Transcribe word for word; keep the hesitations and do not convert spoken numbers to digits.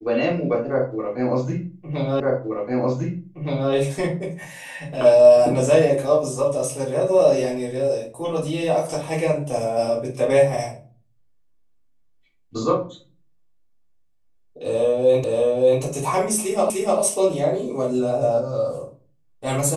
وبنام وبتابع كورة، فاهم قصدي؟ بتابع كورة، فاهم قصدي؟ أيوة. آه، انا زيك اه بالظبط. اصل الرياضه يعني الرياضة- الكوره دي هي اكتر حاجه انت بتتابعها يعني. بالظبط. آه، انت بتتحمس ليها ليها اصلا يعني، ولا يعني مثلا